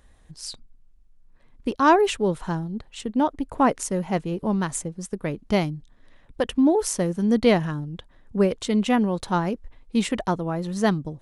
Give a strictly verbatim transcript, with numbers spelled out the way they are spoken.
The Irish wolfhound should not be quite so heavy or massive as the Great Dane, but more so than the deerhound, which, in general type, he should otherwise resemble.